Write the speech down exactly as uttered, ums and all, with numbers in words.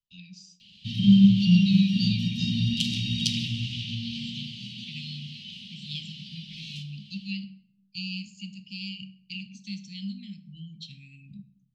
Igual, eh, siento que en lo que estoy estudiando me da como mucha